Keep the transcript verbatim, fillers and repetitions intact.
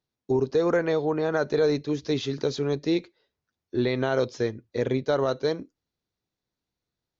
Urteurren egunean atera dituzte isiltasunetik Lenarotzen, herritar baten